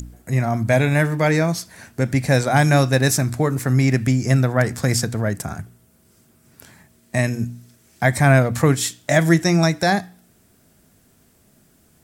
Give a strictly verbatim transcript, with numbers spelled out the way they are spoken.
you know, I'm better than everybody else, but because I know that it's important for me to be in the right place at the right time. And I kind of approach everything like that.